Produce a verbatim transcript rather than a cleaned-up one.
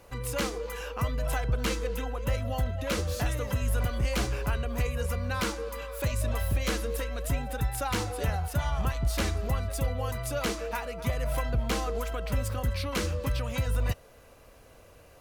I'm the type of nigga do what they won't do. That's the reason I'm here, and them haters I'm not. Facing my fears and take my team to the top. Yeah. Mic check, one, two, one, two. How to get it from the mud, watch my dreams come true. Put your hands in the